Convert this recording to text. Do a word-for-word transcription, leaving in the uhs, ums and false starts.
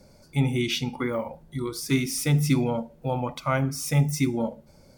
In Haitian Creole, you will say Saint-Iwan one more time, Saint-Iwan.